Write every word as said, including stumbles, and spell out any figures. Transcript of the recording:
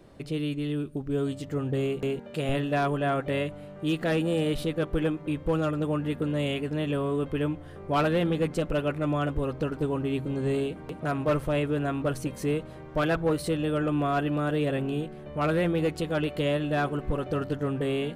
മികച്ച രീതിയിൽ ഉപയോഗിച്ചിട്ടുണ്ട്. കെ എൽ രാഹുൽ ആവട്ടെ ഈ കഴിഞ്ഞ ഏഷ്യ കപ്പിലും ഇപ്പോൾ നടന്നുകൊണ്ടിരിക്കുന്ന ഏകദിന ലോകകപ്പിലും വളരെ മികച്ച പ്രകടനമാണ് പുറത്തെടുത്തുകൊണ്ടിരിക്കുന്നത്. നമ്പർ ഫൈവ്, നമ്പർ സിക്സ് പല പൊസിഷനുകളിലും മാറി മാറി ഇറങ്ങി വളരെ മികച്ച കളി കെ എൽ രാഹുൽ പുറത്തെടുത്തിട്ടുണ്ട്.